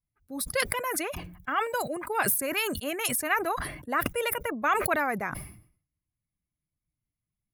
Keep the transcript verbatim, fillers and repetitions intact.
ᱯᱩᱥᱴᱟᱹᱜ ᱠᱟᱱᱟ ᱡᱮ ᱟᱢ ᱫᱚ ᱩᱱᱠᱩᱣᱟᱜ ᱥᱮᱨᱮᱧ ᱮᱱᱮᱪ ᱥᱮᱬᱟ ᱫᱚ ᱞᱟᱹᱠᱛᱤ ᱞᱮᱠᱟᱛᱮ ᱵᱟᱢ ᱠᱚᱨᱟᱣ ᱮᱫᱟ ᱾